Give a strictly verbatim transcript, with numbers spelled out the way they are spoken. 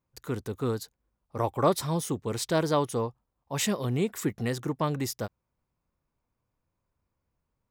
करतकच रोखडोच हांव सुपरस्टार जावचों अशें अनेक फिटनेस ग्रुपांक दिसता.